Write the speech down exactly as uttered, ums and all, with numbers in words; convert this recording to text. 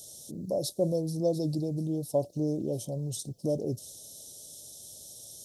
başka mevzular da girebiliyor. Farklı yaşanmışlıklar et